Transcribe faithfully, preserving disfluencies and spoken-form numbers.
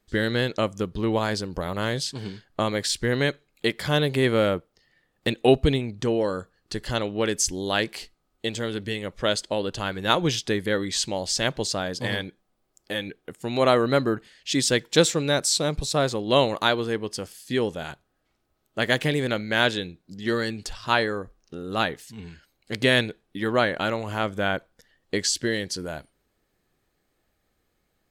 experiment of the blue eyes and brown eyes mm-hmm. um, experiment, it kind of gave a an opening door to kind of what it's like in terms of being oppressed all the time. And that was just a very small sample size. Mm-hmm. And and from what I remembered, she's like, just from that sample size alone, I was able to feel that. Like, I can't even imagine your entire life. Mm. Again, you're right. I don't have that experience of that.